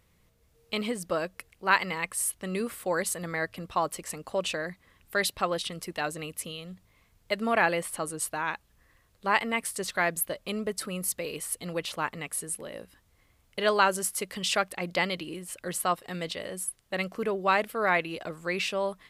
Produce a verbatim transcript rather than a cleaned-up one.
In his book, Latinx, The New Force in American Politics and Culture, first published in two thousand eighteen, Ed Morales tells us that Latinx describes the in-between space in which Latinxes live. It allows us to construct identities or self-images that include a wide variety of racial,